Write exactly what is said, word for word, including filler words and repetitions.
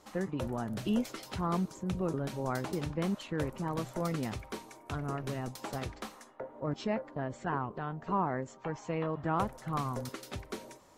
thirty-one East Thompson Boulevard in Ventura, California, on our website, or check us out on cars for sale dot com.